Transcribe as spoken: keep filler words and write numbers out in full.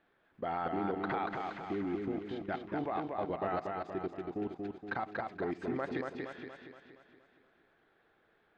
Babylon Cap, they revoked the approval of Barbara State of the Code Cap category C matches.